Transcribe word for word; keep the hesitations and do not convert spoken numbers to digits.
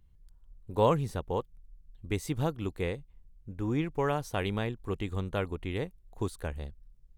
গড় হিচাপত বেছিভাগ লোকে দুইৰ পৰা চাৰি মাইল প্ৰতি ঘণ্টাৰ গতিৰে খোজ কাঢ়ে।